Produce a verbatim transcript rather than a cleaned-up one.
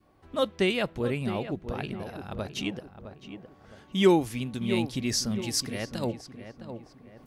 Notei-a, porém, algo pálida, abatida. E ouvindo minha inquirição discreta,